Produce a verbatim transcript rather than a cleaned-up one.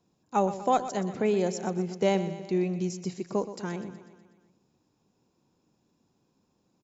Our thoughts and prayers are with them during this difficult time.